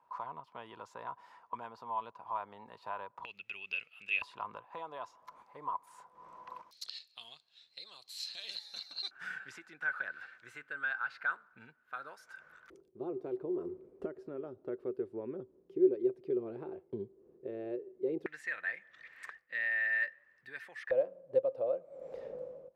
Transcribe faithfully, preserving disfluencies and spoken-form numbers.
rockstjärna som jag gillar att säga. Och med mig som vanligt har jag min kära poddbroder Andreas Kjellander. Hej Andreas! Hej Mats! Ja, hej Mats! Hej! Vi sitter inte här själv. Vi sitter med Ashkan mm. Fardost. Varmt välkommen! Tack snälla, tack för att jag får vara med. Kul, jättekul att ha dig här. Mm. Eh, jag introducerar dig. Eh, du är forskare, debattör.